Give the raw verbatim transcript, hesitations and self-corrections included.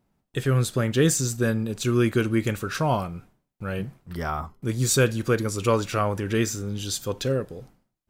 if everyone's playing Jaces, then it's a really good weekend for Tron, right? Yeah. Like you said, you played against the Drowsy Tron with your Jaces and it just felt terrible.